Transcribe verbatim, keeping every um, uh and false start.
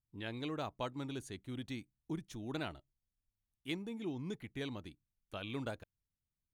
ഞങ്ങളുടെ അപ്പാട്ട്മെന്റിലെ സെക്യൂരിറ്റി ഒരു ചൂടനാണ്, എന്തെങ്കിലും ഒന്ന് കിട്ടിയാൽ മതി തല്ലുണ്ടാക്കാൻ.